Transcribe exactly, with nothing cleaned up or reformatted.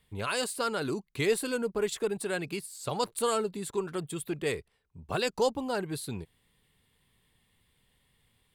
న్యాయస్థానాలు కేసులను పరిష్కరించడానికి సంవత్సరాలు తీసుకుంటం చూస్తుంటే భలే కోపంగా అనిపిస్తుంది.